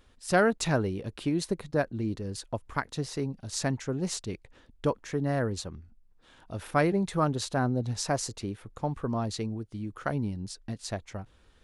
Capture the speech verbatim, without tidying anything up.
Tsereteli accused the cadet leaders of practicing a centralistic doctrinarism, of failing to understand the necessity for compromising with the Ukrainians, et cetera.